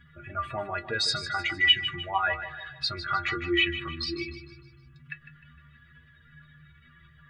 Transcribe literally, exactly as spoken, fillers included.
in a form like this, some contribution from Y, some contribution from Z.